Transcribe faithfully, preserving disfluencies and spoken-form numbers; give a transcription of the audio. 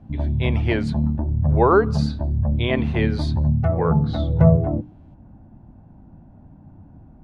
in his words and his works.